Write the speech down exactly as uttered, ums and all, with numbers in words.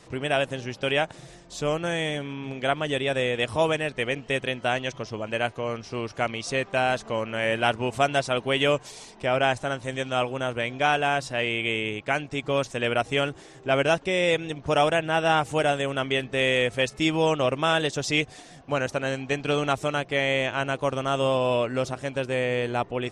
primera vez en su historia, son en eh, gran mayoría de, de jóvenes de veinte, treinta años, con sus banderas, con sus camisetas, con eh, las bufandas al cuello, que ahora están encendiendo algunas bengalas, hay cánticos, celebración. La verdad que por ahora nada fuera de un ambiente festivo, normal. Eso sí, bueno, están dentro de una zona que han acordonado los agentes de la policía